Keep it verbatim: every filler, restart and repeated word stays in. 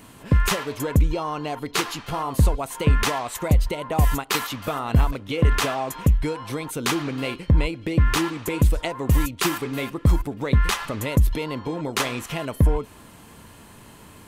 Terror's red beyond average itchy palm, so I stayed raw, scratch that off my itchy bond. I'ma get it, dog. Good drinks illuminate, made big booty babes forever rejuvenate, recuperate from head spinning boomerangs, can't afford